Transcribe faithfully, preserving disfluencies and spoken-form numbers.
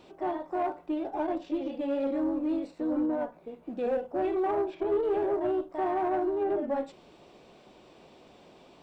Kakokti очередом висунок, декой маншуевый камер боч.